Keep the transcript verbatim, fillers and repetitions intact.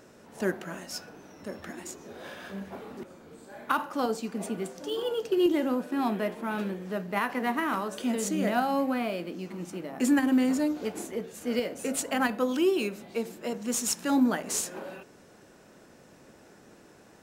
Third prize. Third prize. Up close, you can see this teeny, teeny little film, but from the back of the house, Can't there's see it. no way that you can see that. Isn't that amazing? It's, it's, it is. It's, and I believe if, if this is film lace.